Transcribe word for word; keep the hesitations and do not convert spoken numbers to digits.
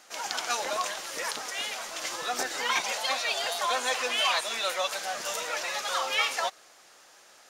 那我刚才，我刚才说已经，我刚才跟买东西的时候跟他说那个那些都。